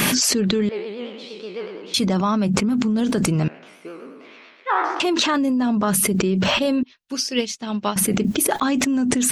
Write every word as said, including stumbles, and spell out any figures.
sürdürülebilir bir işi devam ettirme, bunları da dinlemek istiyorum. Hem kendinden bahsedip hem bu süreçten bahsedip bizi aydınlatırsa